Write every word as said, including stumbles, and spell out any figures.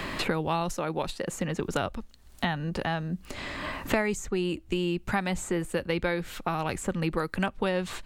for a while, so I watched it as soon as it was up. And um, very sweet. The premise is that they both are like suddenly broken up with,